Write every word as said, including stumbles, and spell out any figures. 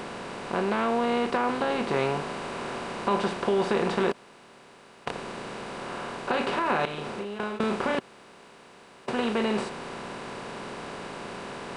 And now we're downloading. I'll just pause it until it's... Okay, the um, print has been in...